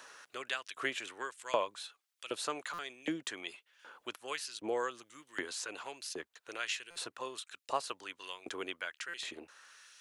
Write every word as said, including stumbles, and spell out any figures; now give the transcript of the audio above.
No doubt the creatures were frogs, but of some kind new to me, with voices more lugubrious and homesick than I should have supposed could possibly belong to any batracian.